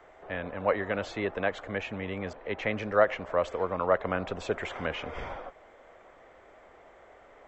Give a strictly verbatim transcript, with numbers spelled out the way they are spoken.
And, and what you're going to see at the next commission meeting is a change in direction for us that we're going to recommend to the Citrus Commission.